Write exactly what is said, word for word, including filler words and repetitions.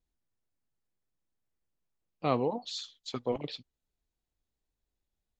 Ah bon? C'est pas mal ça.